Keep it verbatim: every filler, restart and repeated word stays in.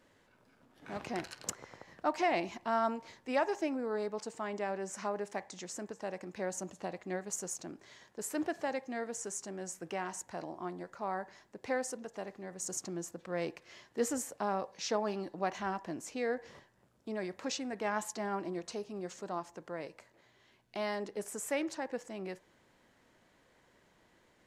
Okay. Okay, um, the other thing we were able to find out is how it affected your sympathetic and parasympathetic nervous system. The sympathetic nervous system is the gas pedal on your car. The parasympathetic nervous system is the brake. This is uh, showing what happens. Here, you know, you're pushing the gas down and you're taking your foot off the brake. And it's the same type of thing if